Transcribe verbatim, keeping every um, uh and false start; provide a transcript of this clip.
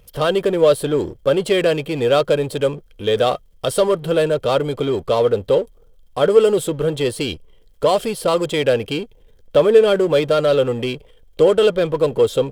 స్థానిక నివాసులు పనిచేయడానికి నిరాకరించడం లేదా అసమర్థులైన కార్మికులు కావడంతో అడవులను శుభ్రం చేసి కాఫీ సాగు చేయడానికి తమిళనాడు మైదానాల నుండి తోటల పెంపకం కోసం